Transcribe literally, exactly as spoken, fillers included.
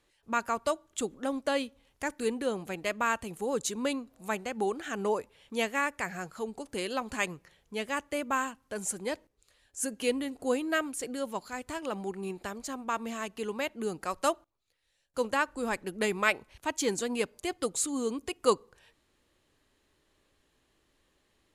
Ba cao tốc trục Đông Tây, các tuyến đường vành đai ba Thành phố Hồ Chí Minh, vành đai bốn Hà Nội, nhà ga cảng hàng không quốc tế Long Thành, nhà ga T ba Tân Sơn Nhất. Dự kiến đến cuối năm sẽ đưa vào khai thác là một nghìn tám trăm ba mươi hai ki lô mét đường cao tốc. Công tác quy hoạch được đẩy mạnh, phát triển doanh nghiệp tiếp tục xu hướng tích cực.